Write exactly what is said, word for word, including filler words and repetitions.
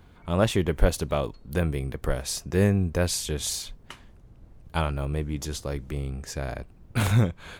Unless you're depressed about them being depressed, then that's just, I don't know, maybe just like being sad.